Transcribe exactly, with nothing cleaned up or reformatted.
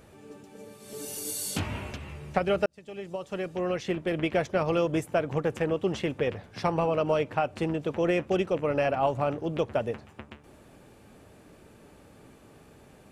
স্বাধীনতা ছেচল্লিশ বছরে পুরনো শিল্পের বিকাশ না হলেও বিস্তার ঘটেছে নতুন শিল্পের। সম্ভাবনাময় খাত চিহ্নিত করে পরিকল্পনা নেয়ার আহ্বান উদ্যোক্তাদের।